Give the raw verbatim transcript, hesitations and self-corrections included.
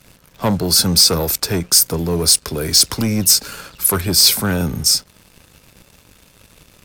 humbles himself, takes the lowest place, pleads for his friends.